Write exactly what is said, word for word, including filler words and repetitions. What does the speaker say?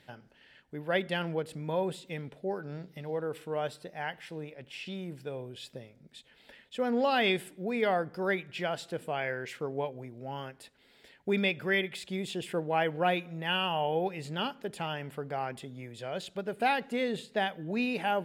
Um, we write down what's most important in order for us to actually achieve those things. So in life, we are great justifiers for what we want. We make great excuses for why right now is not the time for God to use us. But the fact is that we have